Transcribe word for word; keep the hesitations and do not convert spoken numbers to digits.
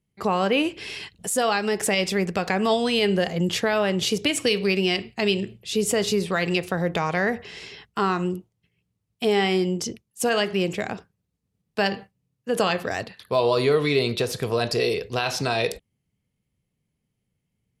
quality. So I'm excited to read the book. I'm only in the intro, and she's basically reading it. I mean, she says she's writing it for her daughter. Um, and so I like the intro, but that's all I've read. Well, while you're reading Jessica Valenti last night,